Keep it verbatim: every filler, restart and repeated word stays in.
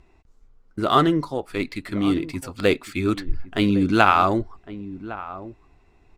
The unincorporated communities of Lakefield and Ulao